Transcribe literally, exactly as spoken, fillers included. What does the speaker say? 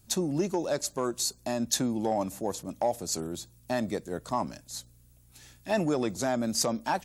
to legal experts and to law enforcement officers and get their comments. And we'll examine some action